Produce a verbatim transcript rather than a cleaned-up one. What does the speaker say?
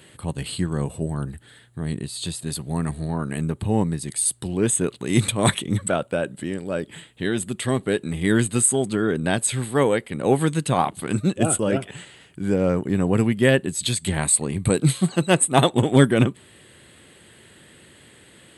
called the hero horn, right? It's just this one horn, and the poem is explicitly talking about that, being like, here's the trumpet and here's the soldier, and that's heroic and over the top. And yeah, it's like yeah. the you know, what do we get? It's just ghastly, but that's not what we're gonna